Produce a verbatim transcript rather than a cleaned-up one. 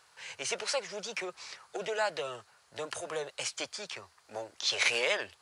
Et c'est pour ça que je vous dis que, au-delà d'un d'un problème esthétique, bon, qui est réel,